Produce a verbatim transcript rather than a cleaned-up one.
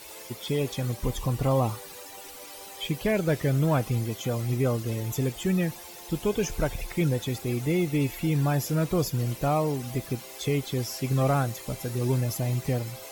de ceea ce nu poți controla. Și chiar dacă nu atingi acel nivel de înțelepciune, tu totuși practicând aceste idei vei fi mai sănătos mental decât cei ce sunt ignoranți față de lumea sa internă.